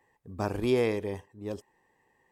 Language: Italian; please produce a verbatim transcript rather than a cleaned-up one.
barriere, di